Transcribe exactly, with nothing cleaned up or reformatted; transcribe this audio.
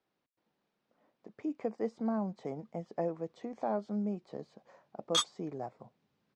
The peak of this mountain is over two thousand meters above sea level.